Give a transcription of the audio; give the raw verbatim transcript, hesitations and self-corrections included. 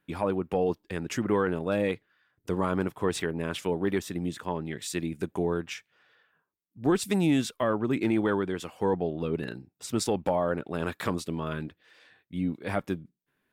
the Hollywood Bowl and the Troubadour in L A, the Ryman, of course, here in Nashville, Radio City Music Hall in New York City, the Gorge. Worst venues are really anywhere where there's a horrible load-in. Smith's Old Bar in Atlanta comes to mind. You have to